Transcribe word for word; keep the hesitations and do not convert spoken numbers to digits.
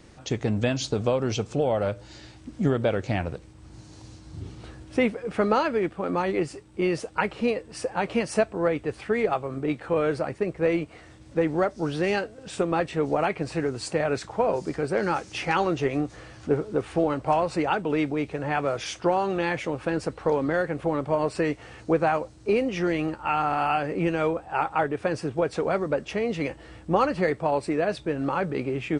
to convince the voters of Florida you're a better candidate? See, from my viewpoint, Mike, is is I can't I can't separate the three of them, because I think they they represent so much of what I consider the status quo, because they're not challenging the, the foreign policy. I believe we can have a strong national defense of pro-American foreign policy without injuring, uh, you know, our, our defenses whatsoever, but changing it. Monetary policy, that's been my big issue.